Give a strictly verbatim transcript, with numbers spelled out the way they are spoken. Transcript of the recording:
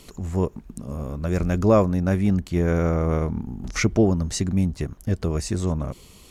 в, наверное, главной новинке в шипованном сегменте этого сезона